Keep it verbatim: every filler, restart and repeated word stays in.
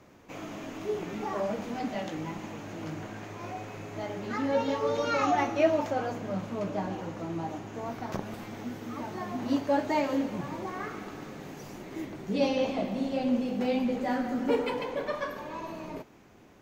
cuma cari nasi. Dari video dia वो तो हमारा क्या वो सरस शो चालू तो हमारा ये करता है वो ये डी एंड डी बैंड चालू